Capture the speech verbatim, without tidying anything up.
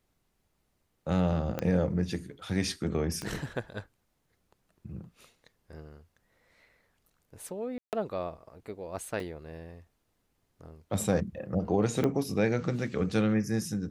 ああ、いや、めっちゃ激しく同意する。うん、うん。そういうなんか結構浅いよね。なんか。浅いね。なんか俺それこそ大学の時お茶の水に住んで